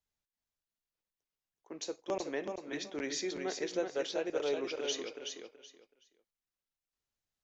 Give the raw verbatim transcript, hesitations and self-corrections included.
Conceptualment, l'historicisme és l'adversari de la Il·lustració.